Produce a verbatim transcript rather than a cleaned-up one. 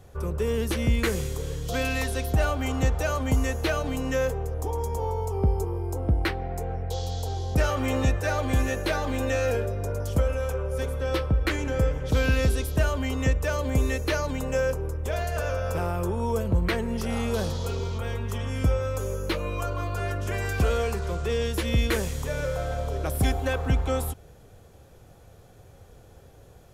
Tant désiré, je vais les exterminer, terminer, terminer. Terminer, terminer, terminer. Je vais les exterminer, je vais les exterminer, terminer, terminer. Yeah. Là où elle m'emmène, j'irai. Je l'ai tant désiré. La street n'est plus qu'un